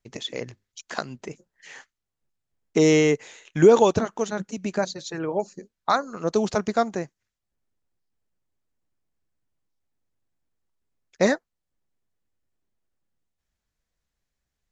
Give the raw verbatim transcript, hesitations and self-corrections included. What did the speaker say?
Métese el picante. Eh, luego, otras cosas típicas es el gofio. Ah, ¿no, ¿no te gusta el picante? ¿Eh?